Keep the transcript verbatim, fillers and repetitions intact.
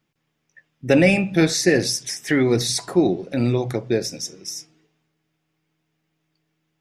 The name persists through a school and local businesses.